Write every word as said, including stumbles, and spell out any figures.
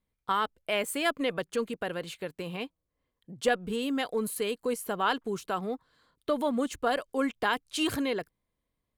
آپ ایسے اپنے بچوں کی پرورش کرتے ہیں؟ جب بھی میں ان سے کوئی سوال پوچھتا ہوں تو وہ مجھ پر الٹا چیخنے لگتے ہیں۔